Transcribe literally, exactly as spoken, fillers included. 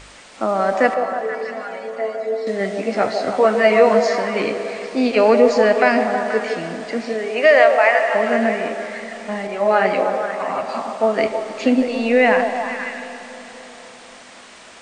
呃，在泡泡汤的话，一待就是一个小时，或者在游泳池里一游就是半个小时不停，就是一个人埋着头在那里，哎、呃，游啊游，跑啊跑，或者听听音乐啊。